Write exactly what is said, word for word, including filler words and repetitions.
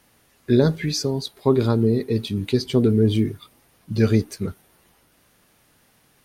L'impuissance programmée est une question de mesure, de rythme.